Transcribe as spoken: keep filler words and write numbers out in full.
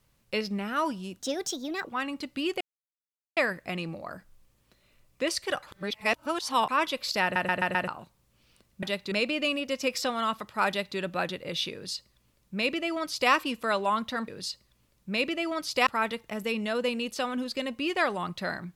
is now you, due to you not wanting to be there anymore. This could project status. Maybe they need to take someone off a project due to budget issues. Maybe they won't staff you for a long-term use. Maybe they won't staff a project as they know they need someone who's going to be there long-term.